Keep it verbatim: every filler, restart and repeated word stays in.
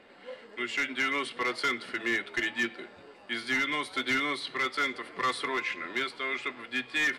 Но сегодня девяносто процентов имеют кредиты. Из девяноста — девяносто процентов просрочено. Вместо того, чтобы в детей